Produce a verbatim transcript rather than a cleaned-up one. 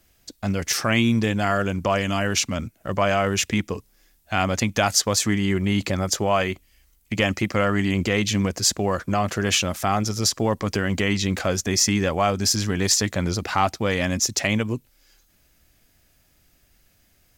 and they're trained in Ireland by an Irishman or by Irish people. Um, I think that's what's really unique, and that's why, again, people are really engaging with the sport, non-traditional fans of the sport, but they're engaging because they see that, wow, this is realistic and there's a pathway and it's attainable.